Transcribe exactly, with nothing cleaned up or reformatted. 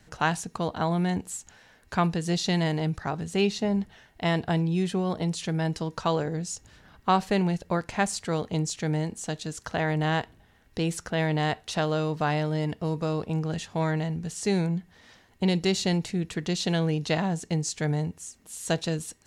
classical elements, composition and improvisation, and unusual instrumental colors, often with orchestral instruments such as clarinet, bass clarinet, cello, violin, oboe, English horn, and bassoon, in addition to traditionally jazz instruments such as